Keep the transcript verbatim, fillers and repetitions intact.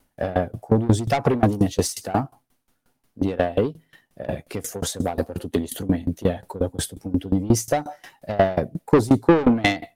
eh, curiosità prima di necessità, direi, eh, che forse vale per tutti gli strumenti, ecco, da questo punto di vista, eh, così come